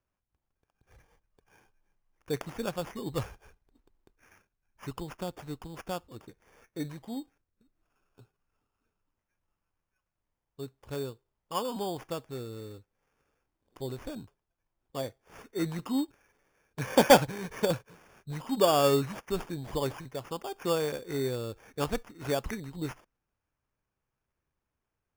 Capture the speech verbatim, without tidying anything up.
T'as kiffé la face ou pas? Je constate, je constate, ok. Et du coup... Oui, très bien. Ah non, moi on state euh, pour le fun. Ouais. Et du coup... du coup, bah, euh, juste toi, c'était une soirée super sympa, tu vois, et, et, euh, et en fait, j'ai appris que du coup,